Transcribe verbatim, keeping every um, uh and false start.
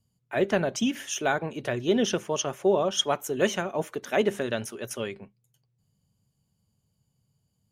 Alternativ schlagen italienische Forscher vor, schwarze Löcher auf Getreidefeldern zu erzeugen.